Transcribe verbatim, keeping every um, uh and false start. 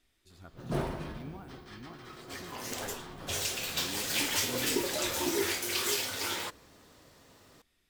Just happens. You might, you might.